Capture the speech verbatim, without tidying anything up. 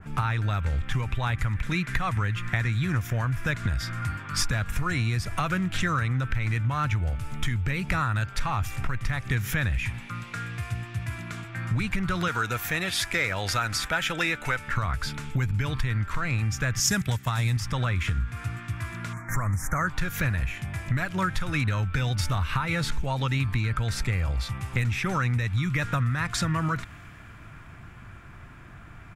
eye level to apply complete coverage at a uniform thickness. Step three is oven curing the painted module to bake on a tough, protective finish. We can deliver the finished scales on specially equipped trucks with built-in cranes that simplify installation. From start to finish, Mettler Toledo builds the highest quality vehicle scales, ensuring that you get the maximum return